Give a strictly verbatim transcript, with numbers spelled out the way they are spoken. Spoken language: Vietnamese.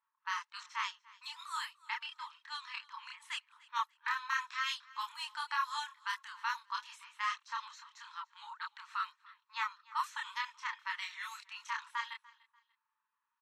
Và đứng này, những người đã bị tổn thương hệ thống miễn dịch hoặc đang mang thai có nguy cơ cao hơn và tử vong có thể xảy ra trong một số trường hợp ngộ độc thực phẩm, nhằm góp phần ngăn chặn và đẩy lùi tình trạng gian lận